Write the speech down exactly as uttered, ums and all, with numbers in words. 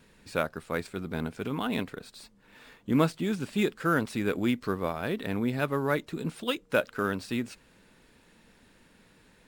sacrifice for the benefit of my interests. You must use the fiat currency that we provide, and we have a right to inflate that currency.